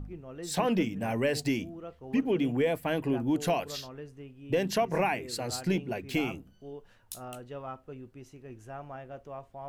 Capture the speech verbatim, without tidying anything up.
Sunday na rest day. People dey wear fine clothes go church, then chop rice and sleep like king. जब आपका UPSC का exam आएगा तो आप